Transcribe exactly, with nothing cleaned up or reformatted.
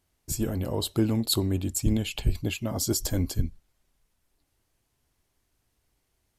sie eine Ausbildung zur medizinisch-technischen Assistentin.